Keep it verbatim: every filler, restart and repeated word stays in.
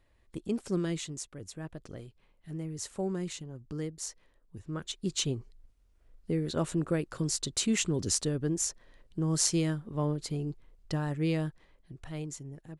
The inflammation spreads rapidly, and there is formation of blebs with much itching. There is often great constitutional disturbance, nausea, vomiting, diarrhea, and pains in the abdomen.